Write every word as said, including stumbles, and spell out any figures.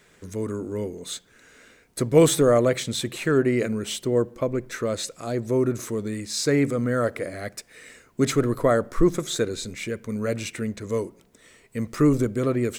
voter rolls. To bolster our election security and restore public trust, I voted for the Save America Act, which would require proof of citizenship when registering to vote, improve the ability of